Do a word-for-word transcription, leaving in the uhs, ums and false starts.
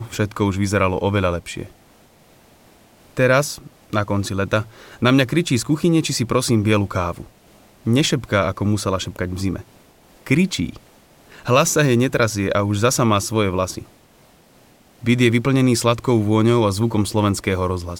všetko už vyzeralo oveľa lepšie. Teraz, na konci leta, na mňa kričí z kuchyne, či si prosím bielu kávu. Nešepká, ako musela šepkať v zime. Kričí. Hlas sa jej netrasie a už zasa má svoje vlasy. Byt je vyplnený sladkou vôňou a zvukom slovenského rozhlasu.